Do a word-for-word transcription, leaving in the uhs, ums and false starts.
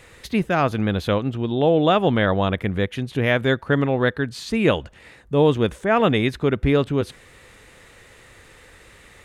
sixty thousand Minnesotans with low-level marijuana convictions to have their criminal records sealed. Those with felonies could appeal to a